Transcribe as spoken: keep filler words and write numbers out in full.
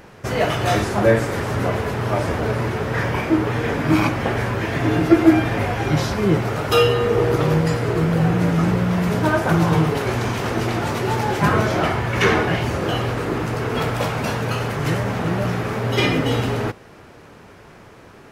是有的。Less is not possible. 也是。喝什么？加水。